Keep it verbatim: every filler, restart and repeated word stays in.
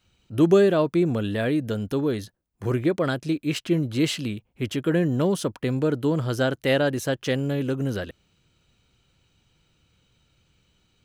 Dubai रावपी मल्याळी दंतवैज, भुरगेपणांतली इश्टीण जेशली हिचेकडेन णव सप्टेंबर दोन हजार तेरा दिसा चेन्नय लग्न जालें.